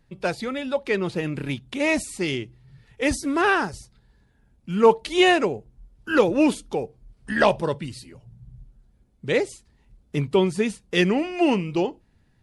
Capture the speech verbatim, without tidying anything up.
tentación es lo que nos enriquece. Es más, lo quiero, lo busco, lo propicio. ¿Ves? Entonces, en un mundo